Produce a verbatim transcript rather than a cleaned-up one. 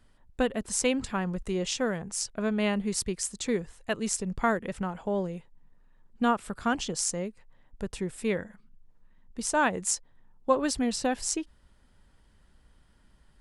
but at the same time with the assurance of a man who speaks the truth, at least in part, if not wholly, not for conscience sake, but through fear. Besides, what was Morcerf seeking?